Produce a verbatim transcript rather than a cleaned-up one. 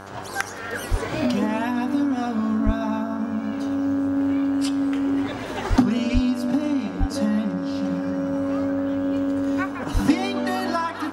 Gather around, please pay attention. I think they like to